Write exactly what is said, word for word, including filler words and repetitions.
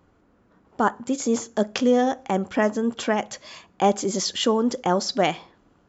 but this is A clear and present threat as is shown elsewhere